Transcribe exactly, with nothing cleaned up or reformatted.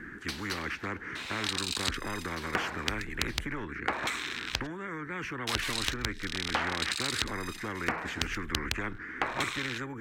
Ki bu yağışlar Erzurum-Kars-Ardahan arasında da yine etkili olacak. Doğuda öğleden sonra başlamasını beklediğimiz yağışlar aralıklarla etkisini sürdürürken Akdeniz'de bugün